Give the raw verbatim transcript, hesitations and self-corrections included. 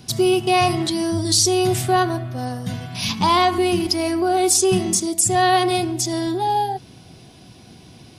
Speak angels, sing from above. Everyday words seem to turn into love.